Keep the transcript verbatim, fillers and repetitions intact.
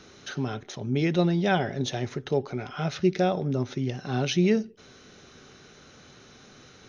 gemaakt van meer dan een jaar en zijn vertrokken naar Afrika om dan via Azië